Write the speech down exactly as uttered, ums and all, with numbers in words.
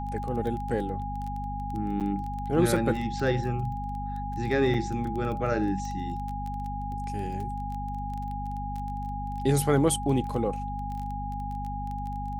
de color el pelo. Mm, no me gusta el pelo. Dice que Andy es muy bueno para el sí. Ok. Y nos ponemos unicolor.